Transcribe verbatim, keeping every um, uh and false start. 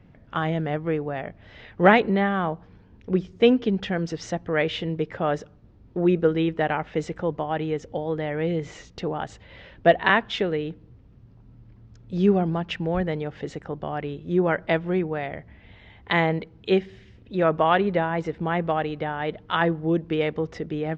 I am everywhere. Right now, we think in terms of separation because we believe that our physical body is all there is to us. But actually, you are much more than your physical body. You are everywhere. And if your body dies, if my body died, I would be able to be everywhere.